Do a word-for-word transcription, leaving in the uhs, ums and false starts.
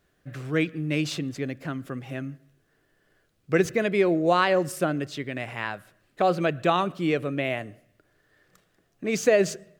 great nation is going to come from him. But it's going to be a wild son that you're going to have. He calls him a donkey of a man. And he says,